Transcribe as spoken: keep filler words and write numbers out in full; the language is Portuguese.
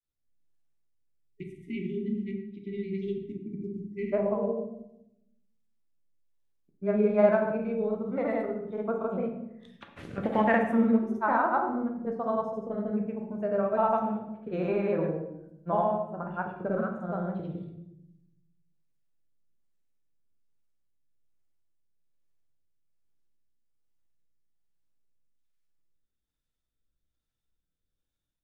E aí era perigoso mesmo, porque, tipo assim, acontece muitos casos, né? O pessoal da nossa cultura também fica com droga, passa um moqueiro, nossa, machuca bastante.